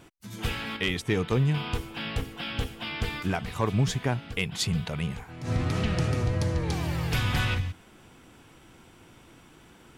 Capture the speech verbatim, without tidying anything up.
Este otoño, la mejor música en sintonía.